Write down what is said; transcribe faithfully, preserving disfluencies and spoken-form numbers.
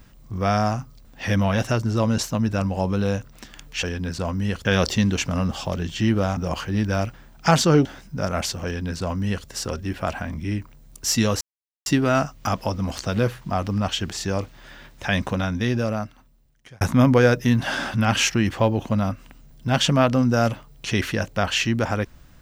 و حمایت از نظام اسلامی در مقابل شای نظامی شیاطین دشمنان خارجی و داخلی در عرصه‌های در عرصه‌های نظامی، اقتصادی، فرهنگی، سیاسی و ابعاد مختلف مردم نقش بسیار تعیین کننده‌ای دارن که حتما باید این نقش رو ایفا بکنن. نقش مردم در کیفیت بخشی به حرکت